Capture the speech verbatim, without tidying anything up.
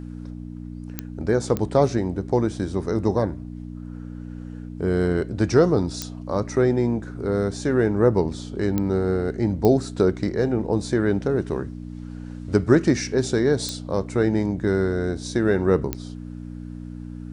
And they are sabotaging the policies of Erdogan. Uh, the Germans are training uh, Syrian rebels in, uh, in both Turkey and in, on Syrian territory. The British S A S are training uh, Syrian rebels.